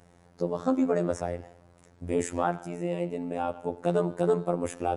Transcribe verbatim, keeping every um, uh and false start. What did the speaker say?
तो वहाँ भी बड़े मसाइल हैं, बेशुमार चीज़ें हैं जिनमें आपको कदम कदम पर मुश्किलात